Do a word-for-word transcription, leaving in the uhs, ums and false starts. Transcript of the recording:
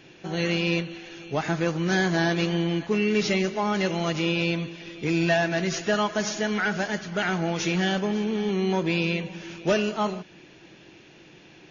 وحفظناها من كل شيطان رجيم إلا من استرق السمع فأتبعه شهاب مبين والأرض